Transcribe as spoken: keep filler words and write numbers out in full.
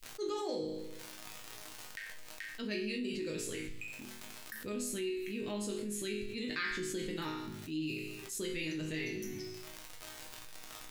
The goal. Okay, you need to go to sleep. Go to sleep. You also can sleep. You need to actually sleep and not be sleeping in the thing.